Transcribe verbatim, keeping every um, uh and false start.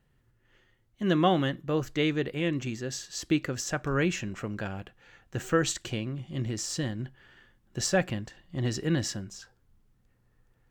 In the moment, both David and Jesus speak of separation from God, the first king in his sin, the second in his innocence.